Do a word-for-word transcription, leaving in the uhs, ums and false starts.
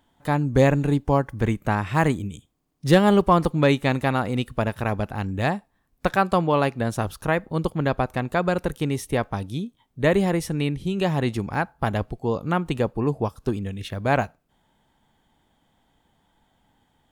Kan Bern Report berita hari ini. Jangan lupa untuk membagikan kanal ini kepada kerabat Anda, tekan tombol like dan subscribe untuk mendapatkan kabar terkini setiap pagi dari hari Senin hingga hari Jumat pada pukul enam tiga puluh waktu Indonesia Barat.